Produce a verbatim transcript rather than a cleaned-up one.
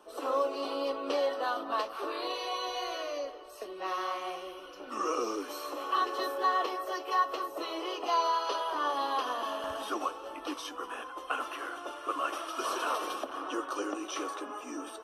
Tony and Mill on my crib tonight. Gross. I'm just not into Gotham City guys. So what? You dig Superman? I don't care. But like, listen up. You're clearly just confused.